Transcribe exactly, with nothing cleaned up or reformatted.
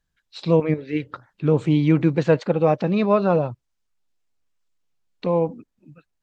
Slow music, lofi, YouTube पे search करो तो आता नहीं है बहुत ज्यादा। तो